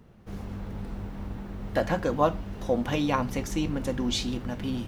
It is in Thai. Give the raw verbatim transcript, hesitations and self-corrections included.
แต่ถ้าเกิดว่าผมพยายามเซ็กซี่มันจะดูชีพนะพี่